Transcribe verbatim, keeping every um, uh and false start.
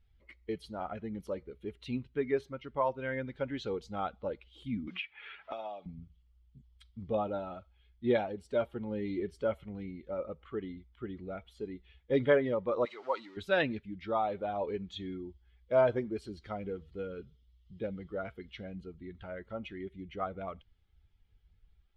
it's not. I think it's like the fifteenth biggest metropolitan area in the country, so it's not like huge. Um, but uh, yeah, it's definitely it's definitely a, a pretty pretty left city. And kind of you know, but like what you were saying, if you drive out into, I think this is kind of the demographic trends of the entire country. If you drive out